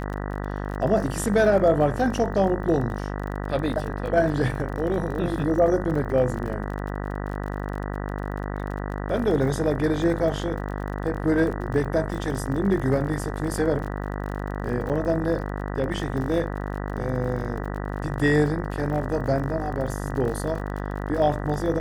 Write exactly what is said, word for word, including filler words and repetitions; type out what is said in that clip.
Ama ikisi beraber varken çok daha mutlu olmuş. Tabii ki. Tabii. Bence. Onu, onu göz ardı etmemek lazım yani. Ben de öyle. Mesela geleceğe karşı hep böyle beklenti içerisindeyim de güvende hissetmeyi severim. Ee, o nedenle ya bir şekilde e, bir değerin kenarda benden habersiz de olsa bir artması ya da